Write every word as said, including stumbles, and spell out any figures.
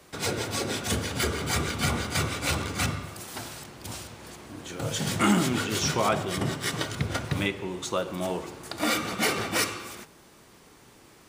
Just, just try to make it look like more